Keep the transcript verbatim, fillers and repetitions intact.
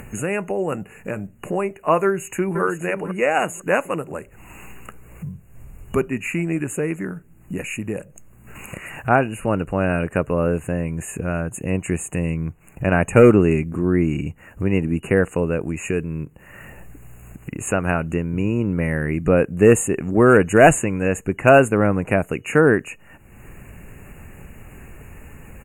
example and, and point others to her example? Yes, definitely. But did she need a Savior? Yes, she did. I just wanted to point out a couple other things. Uh, it's interesting, and I totally agree. We need to be careful that we shouldn't somehow demean Mary, but this we're addressing this because the Roman Catholic Church